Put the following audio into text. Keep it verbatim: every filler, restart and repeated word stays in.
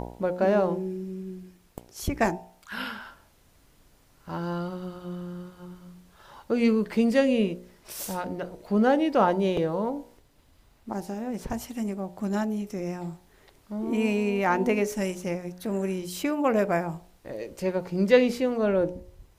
뭘까요? 음, 시간. 아, 어, 이거 굉장히 아, 나- 고난이도 아니에요. 맞아요. 사실은 이거 고난이도예요. 이 안 어, 되겠어 이제 좀 우리 쉬운 걸로 해봐요. 에, 제가 굉장히 쉬운 걸로